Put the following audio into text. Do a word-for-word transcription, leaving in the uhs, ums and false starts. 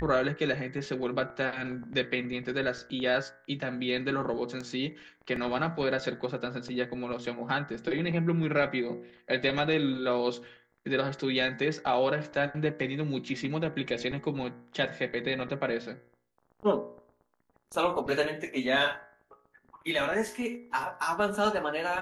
probable que la gente se vuelva tan dependiente de las I As y también de los robots en sí, que no van a poder hacer cosas tan sencillas como lo hacíamos antes. Te doy un ejemplo muy rápido. El tema de los, de los estudiantes ahora están dependiendo muchísimo de aplicaciones como ChatGPT, ¿no te parece? No, es algo completamente que ya... Y la verdad es que ha, ha avanzado de manera